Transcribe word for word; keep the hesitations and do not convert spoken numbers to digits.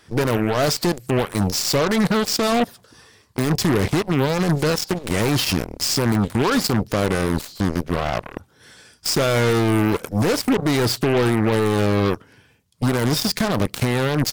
been arrested for inserting herself into a hit-and-run investigation, sending gruesome photos to the driver. So this would be a story where, you know, this is kind of a Karen